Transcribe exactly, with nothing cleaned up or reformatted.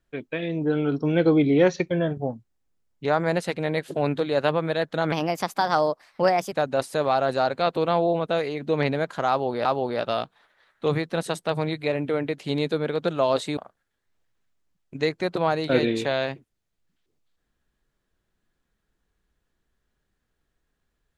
रहता है in general. तुमने कभी लिया है सेकंड हैंड फोन? यार मैंने सेकंड हैंड एक फोन तो लिया था, पर मेरा इतना महंगा सस्ता था वो वो ऐसी था दस से बारह हजार का, तो ना वो मतलब एक दो महीने में खराब हो गया खराब हो गया था। तो फिर इतना सस्ता फोन की गारंटी वारंटी थी नहीं, तो मेरे को तो लॉस ही। देखते तुम्हारी क्या अरे, इच्छा है।